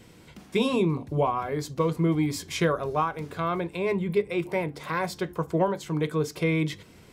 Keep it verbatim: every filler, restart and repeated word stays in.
Theme-wise, both movies share a lot in common, and you get a fantastic performance from Nicolas Cage